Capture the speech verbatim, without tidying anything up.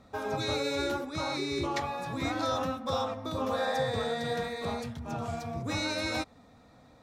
We, we, we gonna bump away.